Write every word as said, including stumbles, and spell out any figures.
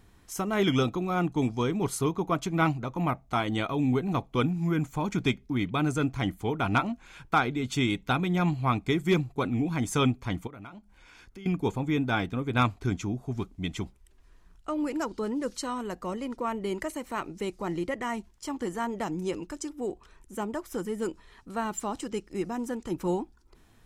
Sáng nay, lực lượng công an cùng với một số cơ quan chức năng đã có mặt tại nhà ông Nguyễn Ngọc Tuấn, nguyên Phó Chủ tịch Ủy ban nhân dân thành phố Đà Nẵng, tại địa chỉ tám mươi lăm Hoàng Kế Viêm, quận Ngũ Hành Sơn, thành phố Đà Nẵng. Tin của phóng viên Đài Tiếng nói Việt Nam thường trú khu vực miền Trung. Ông Nguyễn Ngọc Tuấn được cho là có liên quan đến các sai phạm về quản lý đất đai trong thời gian đảm nhiệm các chức vụ Giám đốc Sở Xây dựng và Phó Chủ tịch Ủy ban nhân dân thành phố.